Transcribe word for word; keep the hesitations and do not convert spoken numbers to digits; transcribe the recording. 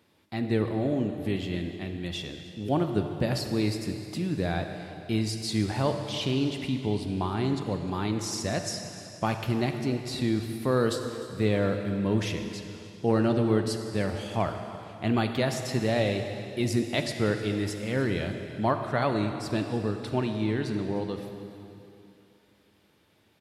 and their own vision and mission. One of the best ways to do that is to help change people's minds or mindsets by connecting to first their emotions, or in other words, their heart. And my guest today is an expert in this area. Mark Crowley spent over twenty years in the world of